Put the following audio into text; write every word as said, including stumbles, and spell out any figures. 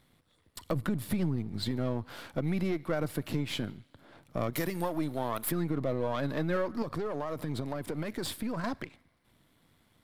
of good feelings, you know, immediate gratification, uh, getting what we want, feeling good about it all. And, and there are, look, there are a lot of things in life that make us feel happy.